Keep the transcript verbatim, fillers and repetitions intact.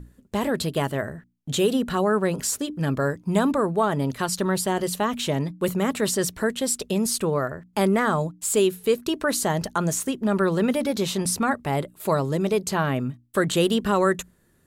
better together. J D Power ranks Sleep Number number one in customer satisfaction with mattresses purchased in-store. And now, save fifty percent on the Sleep Number Limited Edition Smart Bed for a limited time. For J D Power